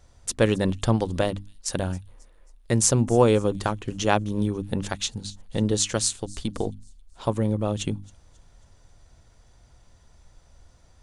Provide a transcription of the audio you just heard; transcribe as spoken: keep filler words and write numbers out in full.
"It's better than a tumbled bed," said I. "And some boy of a doctor jabbing you with infections, and distrustful people hovering about you."